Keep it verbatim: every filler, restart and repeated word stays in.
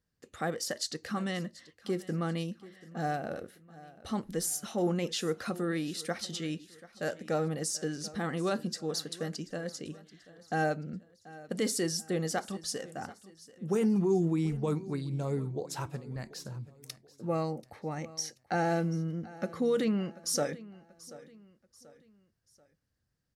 the private sector to come in, give the money, uh, pump this whole nature recovery strategy that the government is, is apparently working towards for twenty thirty. Um, but this is doing the exact opposite of that. When will we, won't we know what's happening next then? Well, quite. Um, according... So...